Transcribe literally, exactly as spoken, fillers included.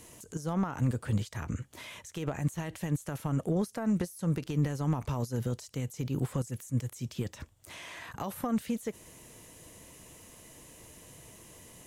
Sommer angekündigt haben. Es gebe ein Zeitfenster von Ostern bis zum Beginn der Sommerpause, wird der C D U-Vorsitzende zitiert. Auch von Vize